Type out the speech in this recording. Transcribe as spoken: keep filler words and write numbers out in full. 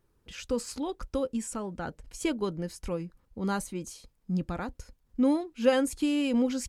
Что слог, то и солдат. Все годны в строй. У нас ведь не парад. Ну, женские и мужеские